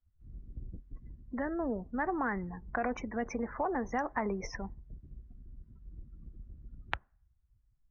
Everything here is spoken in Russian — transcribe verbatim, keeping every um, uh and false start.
Да ну, нормально. Короче, два телефона взял Алису.